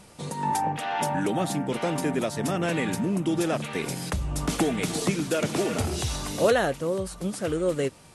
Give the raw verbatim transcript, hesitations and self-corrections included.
Lo más importante de la semana en el mundo del arte, con Exilda Arjona. Hola a todos, un saludo de